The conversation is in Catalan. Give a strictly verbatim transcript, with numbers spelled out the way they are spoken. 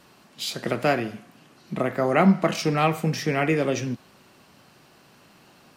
Secretari: recaurà en personal funcionari de l'Ajuntament.